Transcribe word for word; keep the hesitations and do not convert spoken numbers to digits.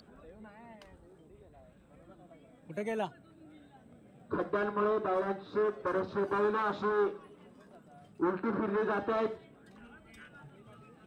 कुठे गेला? खड्ड्यांमुळे बैलांचे बरेचसे बैल असे उलटी फिरले जात आहेत.